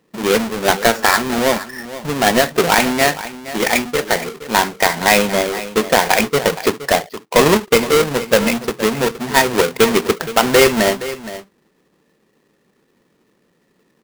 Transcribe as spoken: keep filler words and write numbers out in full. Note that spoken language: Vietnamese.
vì em là ca sáng đúng không? Nhưng mà nhá, kiểu anh nhá, thì anh sẽ phải làm cả ngày này, với cả là anh sẽ phải trực cả trực, có lúc đến tới một tuần anh trực đến một đến hai buổi thêm để trực ban đêm này.